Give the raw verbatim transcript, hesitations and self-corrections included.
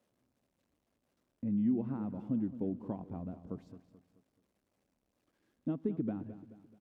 and you will have a hundredfold crop out of that person. Now think about it.